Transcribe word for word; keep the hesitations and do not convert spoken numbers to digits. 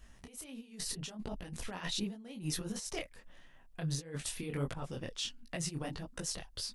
They say he used to jump up and thrash even ladies with a stick," observed Fyodor Pavlovitch as he went up the steps.